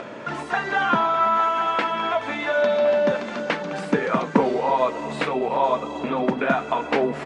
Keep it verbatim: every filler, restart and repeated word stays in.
Say I go hard, so hard, know that I go